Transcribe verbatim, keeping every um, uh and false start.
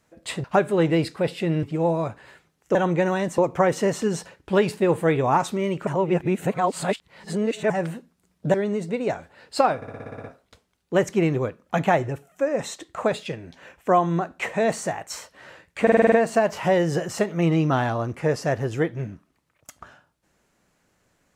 Hopefully these questions you're that I'm going to answer what processes, please feel free to ask me any questions have that are in this video. So let's get into it. Okay, the first question from Kursat. Kursat has sent me an email, and Kursat has written,